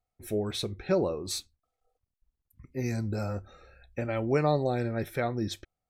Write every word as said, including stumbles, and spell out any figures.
for some pillows. And uh, and I went online and I found these